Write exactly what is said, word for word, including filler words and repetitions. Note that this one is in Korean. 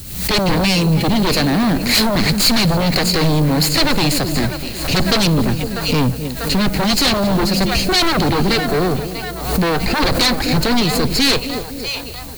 된 연예인들은 거잖아요. 아침에 눈을 떴더니 뭐 스타가 돼 있었다. 개뻥입니다. 예. 정말 보이지 않는 곳에서 피나는 노력을 했고, 뭐, 그 어떤 과정이 있었지,